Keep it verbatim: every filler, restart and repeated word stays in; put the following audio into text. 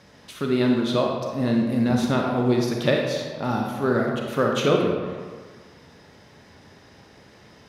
for the end result, and, and that's not always the case uh, for, our, for our children.